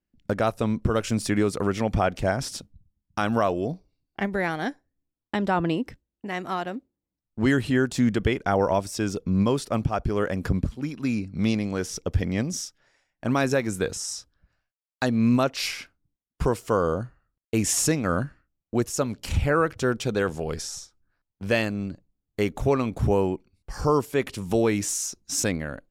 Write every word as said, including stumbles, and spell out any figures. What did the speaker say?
a Gotham Production Studios original podcast. I'm Raul. I'm Brianna. I'm Dominique. And I'm Autumn. We're here to debate our office's most unpopular and completely meaningless opinions. And my zag is this. I much prefer a singer with some character to their voice than a quote-unquote perfect voice singer.